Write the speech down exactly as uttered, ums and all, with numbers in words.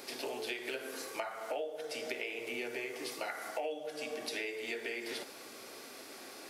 te ontwikkelen, maar ook type één diabetes, maar ook type twee diabetes.